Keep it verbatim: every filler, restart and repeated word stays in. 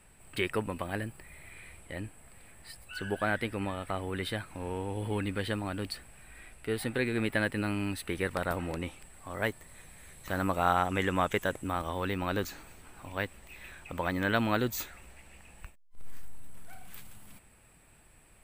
Jacob ang pangalan. Yan. Subukan natin kung makakahuli siya o huhuni ba siya mga lods. Pero siyempre gagamitan natin ng speaker para humuni. Alright. Sana maka, may lumapit at makakahuli mga lods. Alright. Abangan nyo na lang mga lods.